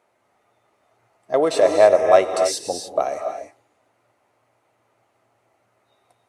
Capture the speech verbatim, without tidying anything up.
I wish I had a light to smoke by.